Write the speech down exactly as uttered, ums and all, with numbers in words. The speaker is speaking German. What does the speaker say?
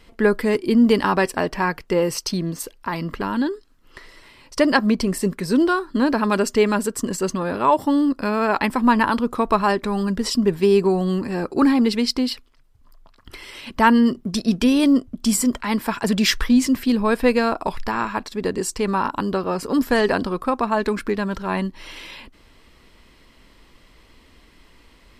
Blöcke in den Arbeitsalltag des Teams einplanen. Stand-up-Meetings sind gesünder, ne? Da haben wir das Thema Sitzen ist das neue Rauchen, äh, einfach mal eine andere Körperhaltung, ein bisschen Bewegung, äh, unheimlich wichtig. Dann die Ideen, die sind einfach, also die sprießen viel häufiger, auch da hat wieder das Thema anderes Umfeld, andere Körperhaltung spielt da mit rein.